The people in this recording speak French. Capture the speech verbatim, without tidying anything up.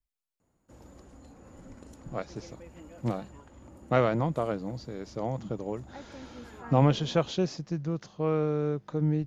Ouais, c'est ça. Ouais. Ouais, ouais, non, t'as raison, c'est c'est vraiment très drôle. Non, moi je cherchais, c'était d'autres euh, comédies.